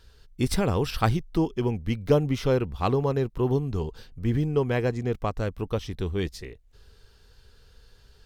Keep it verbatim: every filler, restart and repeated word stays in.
এছাড়াও সাহিত্য এবং বিজ্ঞান বিষয়ের ভালো মানের প্রবন্ধ বিভিন্ন ম্যাগাজিনের পাতায় প্রকাশিত হয়েছে।